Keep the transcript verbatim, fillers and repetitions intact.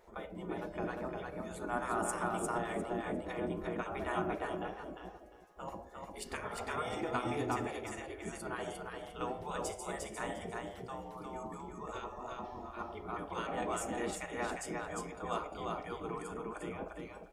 Pwede ba usar hal-hal editing काफी time पे time तो स्टार्ट स्टार्ट काफी अच्छे तरीके से रिव्यू सुनाई सुनाई लोगों को अच्छी अच्छी खाई खाई तो यूट्यूब आपकी वीडियो को आगे आगे सजेस्ट करेगा अच्छी वीडियो तो आपकी वीडियो को जरूर करेगा करेगा